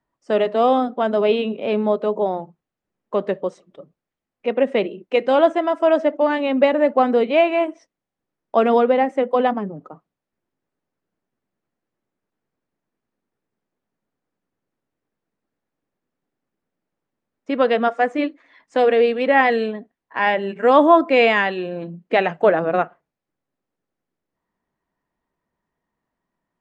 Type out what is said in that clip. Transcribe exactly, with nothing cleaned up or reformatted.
Sobre todo cuando vais en, en moto con, con tu esposito. ¿Qué preferís? ¿Que todos los semáforos se pongan en verde cuando llegues o no volver a hacer cola más nunca? Sí, porque es más fácil sobrevivir al, al rojo que al, que a las colas, ¿verdad?